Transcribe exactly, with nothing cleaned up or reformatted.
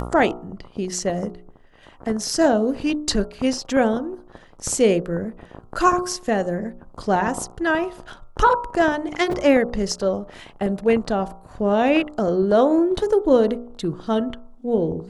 frightened, he said. And so he took his drum, saber, cock's feather, clasp knife, pop gun, and air pistol, and went off quite alone to the wood to hunt wolves.